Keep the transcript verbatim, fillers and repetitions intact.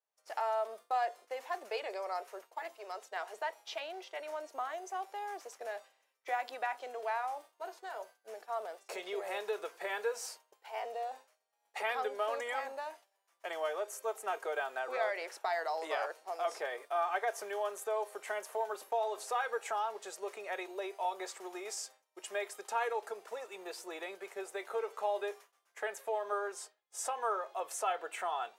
Um, but they've had the beta going on for quite a few months now. Has that changed anyone's minds out there? Is this going to drag you back into WoW? Let us know in the comments. Can you handle the pandas? Panda. Pandemonium? Panda? Anyway, let's let's not go down that we road. We already expired all of yeah. our puns. Okay, uh, I got some new ones, though, for Transformers Fall of Cybertron, which is looking at a late August release, which makes the title completely misleading because they could have called it Transformers Summer of Cybertron.